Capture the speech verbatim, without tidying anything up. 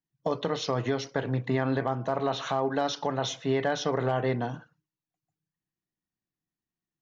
Otros hoyos permitían levantar las jaulas con las fieras sobre la arena.